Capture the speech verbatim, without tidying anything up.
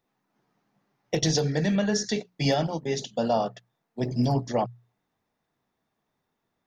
It is a minimalistic piano-based ballad with no drum.